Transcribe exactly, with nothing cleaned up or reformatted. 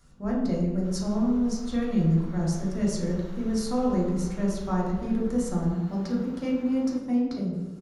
One day, when Solomon was journeying across the desert, he was sorely distressed by the heat of the sun until he came near to fainting.